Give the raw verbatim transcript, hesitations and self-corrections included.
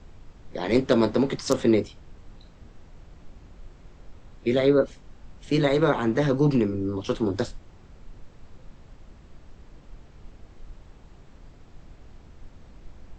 يعني انت ما انت ممكن تصرف في النادي. في لعيبه في لعيبه عندها جبن من ماتشات المنتخب.